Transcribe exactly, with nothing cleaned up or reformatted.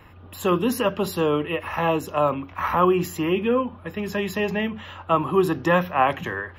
So this episode, it has um, Howie Siego, I think is how you say his name, um, who is a deaf actor.